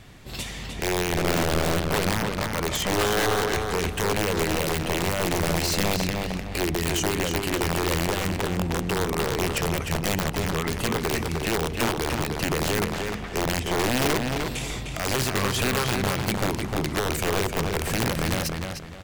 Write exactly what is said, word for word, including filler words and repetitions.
Eh, bueno, apareció esta historia de la Volkswagen de la Nissan que Venezuela le quiere vender a Irán con un motor hecho en Argentina, por el estilo que desmintió, que desmintió ayer el ministro de Guido. Ayer se conocieron en un artículo que publicó el Federación con perfil amenaza